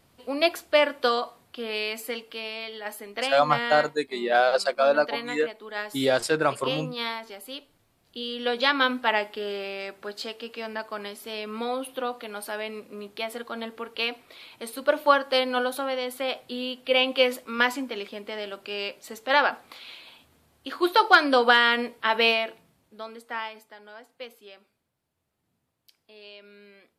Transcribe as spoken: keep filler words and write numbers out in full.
un experto que es el que las entrena. Se más tarde, que ya se acabe la comida y ya se transforma pequeñas y así. Y lo llaman para que pues cheque qué onda con ese monstruo, que no saben ni qué hacer con él porque es súper fuerte, no los obedece y creen que es más inteligente de lo que se esperaba. Y justo cuando van a ver dónde está esta nueva especie, eh,